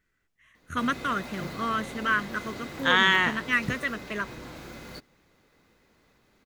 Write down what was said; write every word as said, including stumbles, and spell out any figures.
เขามาต่อแถวออใช่ป่ะแล้วเขาก็พูดอ่าเหมือนแบบพนักงานก็จะแบบไปรับ